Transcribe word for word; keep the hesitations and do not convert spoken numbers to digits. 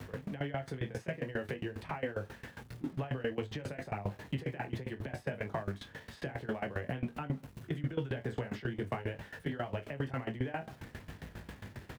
now you activate the second Mirror of Fate, your entire library was just exiled. You take that, you take your best seven cards, stack your library. And I'm if you build the deck this way, I'm sure you can find it, figure out, like, every time I do that,